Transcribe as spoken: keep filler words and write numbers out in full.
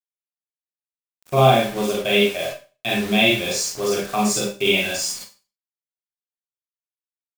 Clive was a baker, and Mavis was a concert pianist.